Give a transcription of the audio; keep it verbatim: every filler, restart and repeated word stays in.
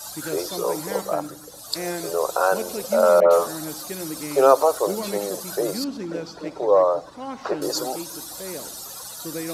because something happened. And you know, and, much like you want to make sure everyone has skin in the game, you know, we want to make sure people face, using this take the right precautions in case it fails, so they don't